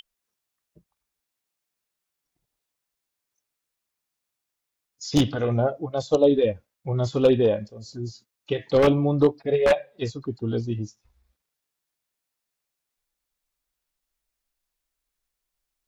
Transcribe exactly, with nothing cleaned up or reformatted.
Sí, pero una, una sola idea, una sola idea. Entonces, que todo el mundo crea eso que tú les dijiste.